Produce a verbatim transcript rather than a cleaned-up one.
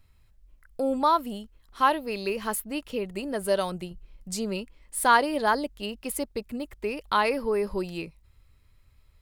ਉਮਾ ਵੀ ਹਰ ਵੇਲੇ ਹੱਸਦੀ-ਖੇਡਦੀ ਨਜ਼ਰ ਆਉਂਦੀ, ਜਿਵੇਂ ਸਾਰੇ ਰਲ ਕੇ ਕਿਸੇ ਪਿਕਨਿਕ ਤੇ ਆਏ ਹੋਏ ਹੋਈਏ.